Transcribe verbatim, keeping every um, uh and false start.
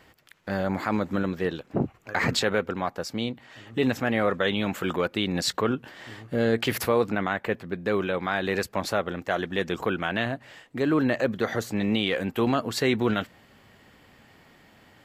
محمد من المذيل، أحد شباب المعتصمين. لنا ثمانية وأربعين يوم في القواتين الناس الكل. كيف تفاوضنا مع كاتب الدولة ومع لي ريسبونسابل نتاع البلاد الكل، معناها قالوا لنا ابدوا حسن النية انتوما وسيبوا لنا